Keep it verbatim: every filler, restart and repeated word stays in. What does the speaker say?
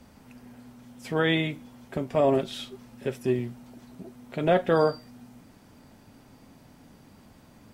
three components. If the connector